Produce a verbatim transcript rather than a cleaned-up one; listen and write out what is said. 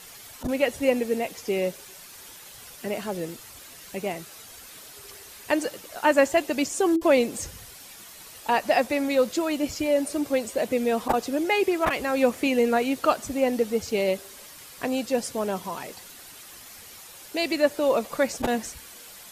And we get to the end of the next year, and it hasn't again. And as I said, there'll be some points uh, that have been real joy this year and some points that have been real hardship. And maybe right now you're feeling like you've got to the end of this year and you just want to hide. Maybe the thought of Christmas